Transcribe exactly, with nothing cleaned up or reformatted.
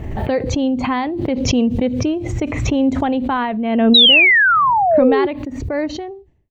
thirteen ten, fifteen fifty, sixteen twenty-five nanometers. Chromatic dispersion,